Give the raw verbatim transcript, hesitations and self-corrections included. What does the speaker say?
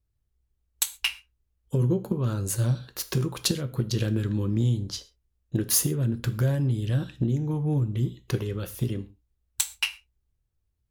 Orw'okubanza titurikukira kugira mirimo mingi, nitusiiba nitugaaniira ninga obundi tureeba firimu.